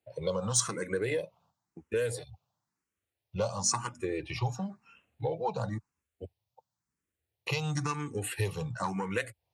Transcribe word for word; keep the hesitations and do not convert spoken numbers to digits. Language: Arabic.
انما النسخه الاجنبيه ممتازه. لا انصحك ت- تشوفه، موجود على اليوتيوب. كينجدم اوف هيفن او مملكه